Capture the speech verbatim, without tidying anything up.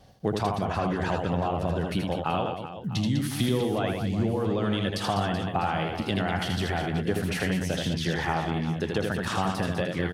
we're talking about how you're helping a lot of other people out. Do you feel like you're learning a ton by the interactions you're having, the different training sessions you're having, the different content that you're